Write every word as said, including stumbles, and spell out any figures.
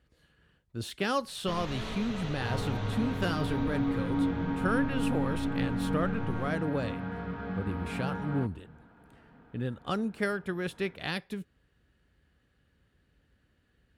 The scouts saw the huge mass of two thousand redcoats, turned his horse, and started to ride away, but he was shot and wounded. In an uncharacteristic act of